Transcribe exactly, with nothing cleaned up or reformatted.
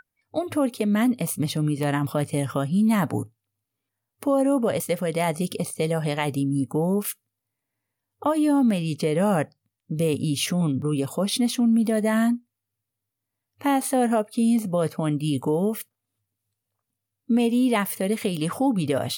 اونطور که من اسمشو میذارم خاطرخواهی نبود. پوآرو با استفاده از یک اصطلاح قدیمی گفت: آیا مری جرارد به ایشون روی خوش نشون میدادن؟ پس سار هاپکینز با تندی گفت: مری رفتار خیلی خوبی داشت.